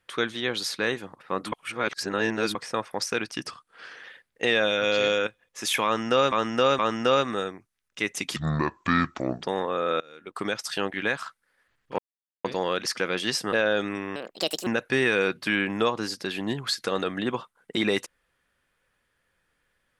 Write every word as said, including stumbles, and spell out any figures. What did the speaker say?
twelve Years a Slave, enfin douze jours avec Xena, je crois que c'est en français le titre. Et Ok. euh, c'est sur un homme, un homme, un homme euh, qui a été kidnappé pendant euh, le commerce triangulaire, Hmm. pendant euh, l'esclavagisme, euh, qui a été kidnappé euh, du nord des États-Unis, où c'était un homme libre, et il a été